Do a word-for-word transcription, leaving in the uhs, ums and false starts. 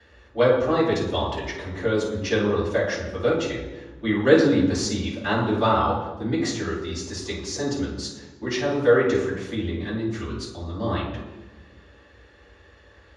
Where private advantage concurs with general affection for virtue, we readily perceive and avow the mixture of these distinct sentiments, which have a very different feeling and influence on the mind.